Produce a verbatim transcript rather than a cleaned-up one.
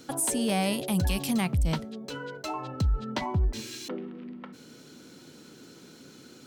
C A and get connected.